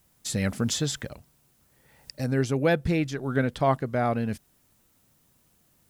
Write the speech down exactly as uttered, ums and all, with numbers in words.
San Francisco. And there's a web page that we're going to talk about in a